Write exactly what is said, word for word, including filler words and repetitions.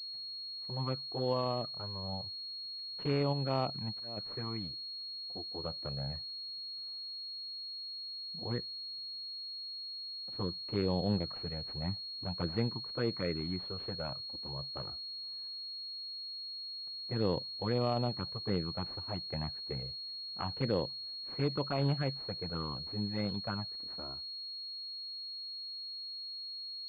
その学校は、あの、軽音がめちゃ強い高校だったんだよね。俺、そう、軽音音楽するやつね。なんか全国大会で優勝してたこともあったな。けど、俺はなんか特に部活入ってなくて、あ、けど、生徒会に入ってたけど、全然行かなくてさ、